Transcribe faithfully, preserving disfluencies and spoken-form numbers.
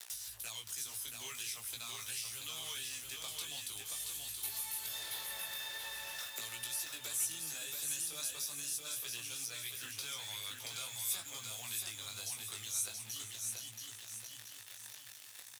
La reprise en football des championnats régionaux et départementaux. Dans le dossier des bassines, la F N S E A soixante-dix-neuf et les jeunes agriculteurs condamnent fermement les dégradations commises samedi.